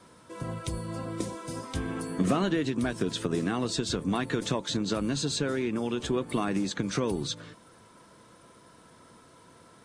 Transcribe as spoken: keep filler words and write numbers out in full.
Validated methods for the analysis of mycotoxins are necessary in order to apply these controls.